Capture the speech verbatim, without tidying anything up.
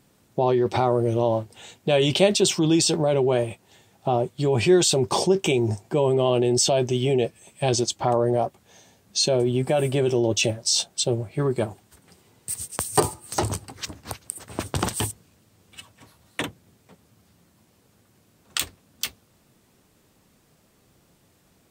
while you're powering it on. Now, you can't just release it right away. Uh, you'll hear some clicking going on inside the unit as it's powering up. So you've got to give it a little chance. So here we go.